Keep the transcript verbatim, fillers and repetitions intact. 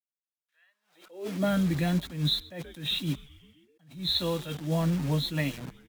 The old man began to inspect the sheep, and he saw that one was lame.